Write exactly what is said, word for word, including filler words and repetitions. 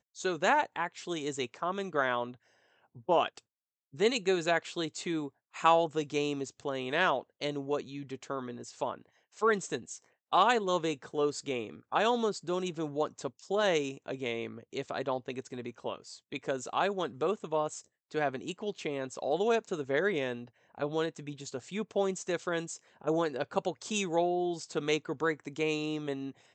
So that actually is a common ground, but then it goes actually to how the game is playing out and what you determine is fun. For instance, I love a close game. I almost don't even want to play a game if I don't think it's going to be close, because I want both of us to have an equal chance all the way up to the very end. I want it to be just a few points difference. I want a couple key rolls to make or break the game, and